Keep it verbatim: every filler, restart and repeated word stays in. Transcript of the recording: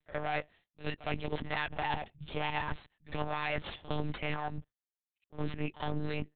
Alright, but like it was that bad. Jazz, Goliath's hometown was the only